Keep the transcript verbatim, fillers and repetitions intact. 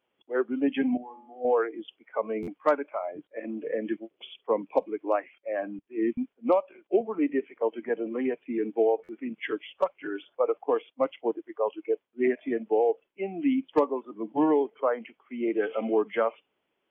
where religion more and more is becoming privatized and, and divorced from public life. And it's not overly difficult to get a laity involved within church structures, but of course much more difficult to get laity involved in the struggles of the world trying to create a, a more just